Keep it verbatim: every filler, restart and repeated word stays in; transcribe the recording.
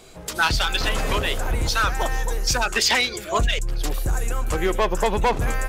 Nah, Sam, this ain't funny. Sam, Sam, this ain't funny. Fuck you, above, above, above.